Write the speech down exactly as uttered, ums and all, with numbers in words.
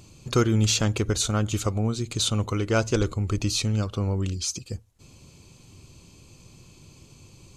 L'evento riunisce anche personaggi famosi che sono collegati alle competizioni automobilistiche.